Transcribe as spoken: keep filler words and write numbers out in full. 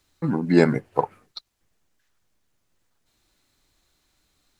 Bien, me